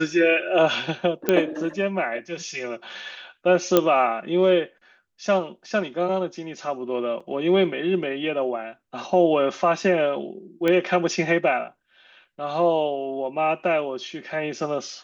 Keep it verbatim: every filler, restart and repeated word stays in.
直接呃，对，直接买就行了。但是吧，因为像像你刚刚的经历差不多的，我因为没日没夜的玩，然后我发现我也看不清黑板了，然后我妈带我去看医生的时